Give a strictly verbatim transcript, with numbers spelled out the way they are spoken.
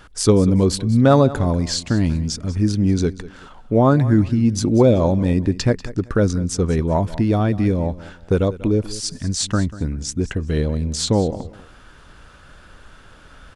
So in the most melancholy strains of his music, one who heeds well may detect the presence of a lofty ideal that uplifts and strengthens the travailing soul.